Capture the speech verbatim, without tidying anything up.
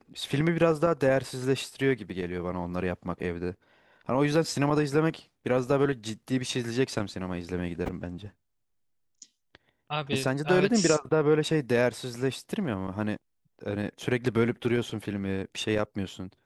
filmi biraz daha değersizleştiriyor gibi geliyor bana onları yapmak evde. Hani o yüzden sinemada izlemek biraz daha böyle ciddi bir şey izleyeceksem sinema izlemeye giderim bence. E Abi sence de öyle değil mi? evet. Biraz daha böyle şey değersizleştirmiyor mu? Hani hani sürekli bölüp duruyorsun filmi, bir şey yapmıyorsun.